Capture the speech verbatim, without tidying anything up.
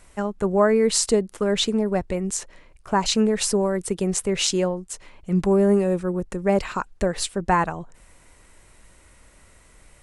The warriors stood flourishing their weapons, clashing their swords against their shields, and boiling over with the red-hot thirst for battle.